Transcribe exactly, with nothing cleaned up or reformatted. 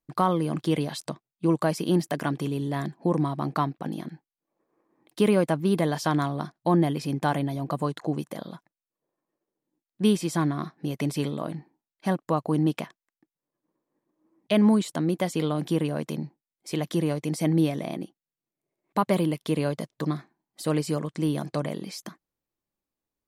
Kallion kirjasto julkaisi Instagram-tilillään hurmaavan kampanjan. Kirjoita viidellä sanalla onnellisin tarina, jonka voit kuvitella. Viisi sanaa, mietin silloin. Helppoa kuin mikä. En muista, mitä silloin kirjoitin, sillä kirjoitin sen mieleeni. Paperille kirjoitettuna se olisi ollut liian todellista.